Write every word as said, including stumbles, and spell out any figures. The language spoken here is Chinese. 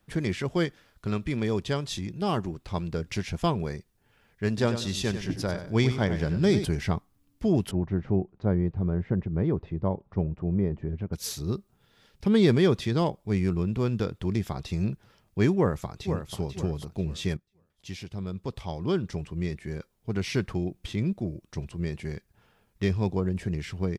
却理事会可能并没有将其纳入他们的支持范围，仍将其限制在危害人类罪上。不足之处在于他们甚至没有提到种族灭绝这个词，他们也没有提到位于伦敦的独立法庭维吾尔法庭所做的贡献。即使他们不讨论种族灭绝或者试图评估种族灭绝，联合国人权理事会